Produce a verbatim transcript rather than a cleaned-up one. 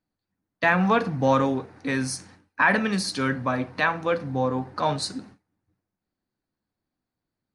Tamworth Borough is administered by Tamworth Borough Council.